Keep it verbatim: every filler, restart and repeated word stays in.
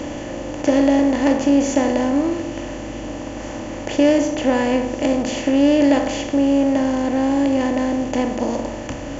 Jalan Haji Salam, Peirce Drive and Shree Lakshminarayanan Temple.